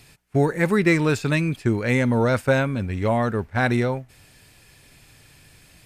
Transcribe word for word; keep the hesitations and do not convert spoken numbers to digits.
For everyday listening to A M or F M in the yard or patio,